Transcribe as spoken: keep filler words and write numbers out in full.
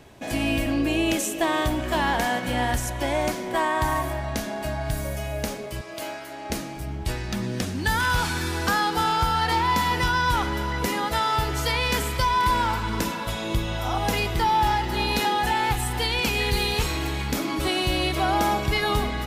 Dirmi stanca di aspettare. No, amore, no, io non ci sto. O ritorni o resti lì, non vivo più